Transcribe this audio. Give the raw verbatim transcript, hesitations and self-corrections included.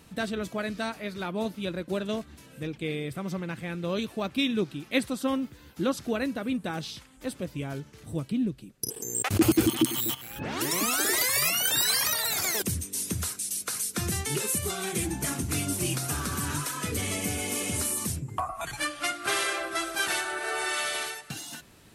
Vintage en los cuarenta es la voz y el recuerdo del que estamos homenajeando hoy, Joaquín Luqui. Estos son los cuarenta Vintage, especial Joaquín Luqui. Los cuarenta principales.